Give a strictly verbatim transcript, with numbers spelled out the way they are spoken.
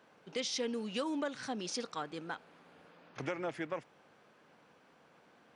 تدشن يوم الخميس القادم. قدرنا في ظرف